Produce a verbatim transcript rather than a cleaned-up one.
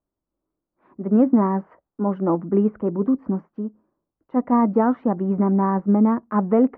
Dnes nás, možno v blízkej budúcnosti, čaká ďalšia významná zmena a veľká